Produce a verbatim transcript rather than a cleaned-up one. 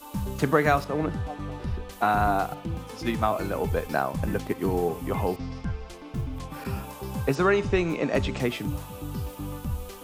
Tim Brighouse, I want to uh, zoom out a little bit now and look at your, your whole... Is there anything in education